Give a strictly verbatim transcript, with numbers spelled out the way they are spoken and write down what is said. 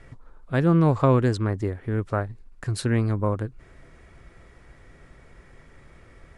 "I don't know how it is, my dear," he replied, considering about it.